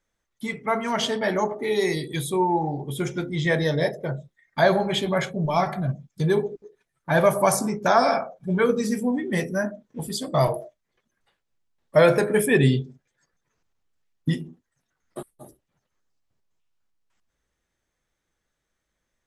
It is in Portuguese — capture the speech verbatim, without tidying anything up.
Que para mim eu achei melhor porque eu sou, eu sou estudante de engenharia elétrica, aí eu vou mexer mais com máquina, entendeu? Aí vai facilitar o meu desenvolvimento, né? Profissional. Aí eu até preferi. E